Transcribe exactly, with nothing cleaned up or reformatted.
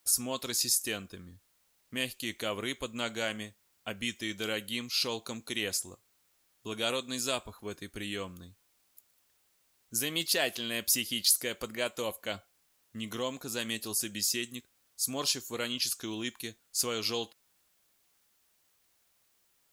осмотр ассистентами. Мягкие ковры под ногами, обитые дорогим шелком кресла. Благородный запах в этой приемной. «Замечательная психическая подготовка», — негромко заметил собеседник, сморщив в иронической улыбке свое желтое